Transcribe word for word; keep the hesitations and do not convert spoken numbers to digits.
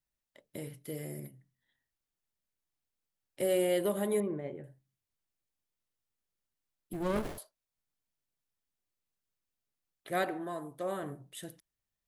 Este, eh, dos años y medio. ¿Y vos? Claro, un montón. Yo